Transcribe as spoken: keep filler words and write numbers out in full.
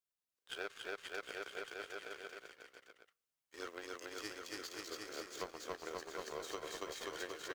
Первый, первый, первый,